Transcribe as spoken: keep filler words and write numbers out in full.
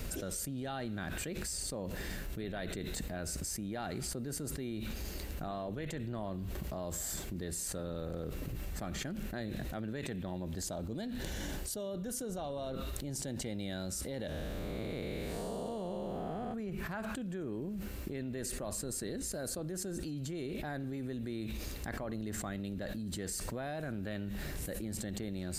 the C I matrix. So we write it as C I. So this is the uh, weighted norm of this uh, function, I, I mean weighted norm of this argument. So this is our instantaneous error. What we have to do in this process is, uh, so this is E J, and we will be accordingly finding the E J square and then the instantaneous